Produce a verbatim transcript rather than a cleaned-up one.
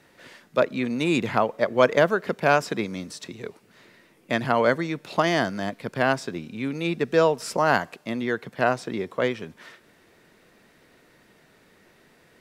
But you need, how, at whatever capacity means to you, and however you plan that capacity, you need to build slack into your capacity equation.